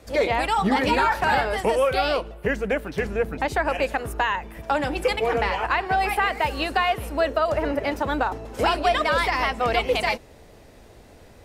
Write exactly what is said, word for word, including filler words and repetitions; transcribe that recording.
Skate. Yeah. We don't let our friends oh, escape. No, no. Here's the difference. Here's the difference. I sure hope he comes back. Oh no, he's gonna come back. I'm really sad that you guys would vote him into limbo. We would not have voted him.